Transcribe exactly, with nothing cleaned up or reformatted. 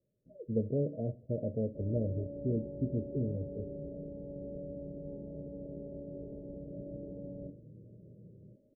The boy asked her about the man who killed Peter's illnesses.